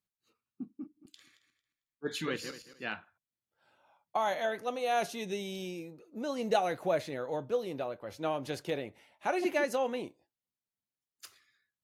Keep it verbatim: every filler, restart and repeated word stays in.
Good choice. Yeah. All right, Eric, let me ask you the million dollar question here, or billion dollar question. No, I'm just kidding. How did you guys all meet?